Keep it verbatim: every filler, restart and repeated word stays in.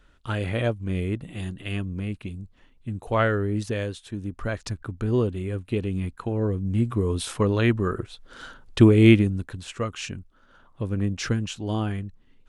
I have made and am making inquiries as to the practicability of getting a corps of Negroes for laborers to aid in the construction of an entrenched line